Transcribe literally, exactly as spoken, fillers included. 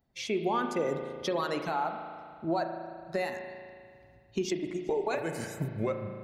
She wanted Jelani Cobb. What then? He should be put what? What?